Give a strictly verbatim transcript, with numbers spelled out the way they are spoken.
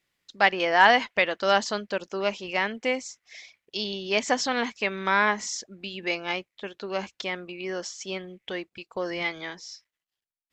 variedades, pero todas son tortugas gigantes y esas son las que más viven. Hay tortugas que han vivido ciento y pico de años.